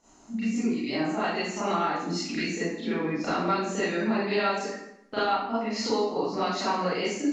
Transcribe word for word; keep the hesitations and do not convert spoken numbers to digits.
Bizim gibi yani sadece sana aitmiş gibi hissettiriyor o yüzden. Ben de seviyorum. Hani birazcık daha hafif soğuk olsun akşamları essin.